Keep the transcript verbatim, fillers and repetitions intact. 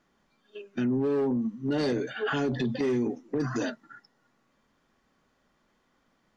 and will know how to deal with them.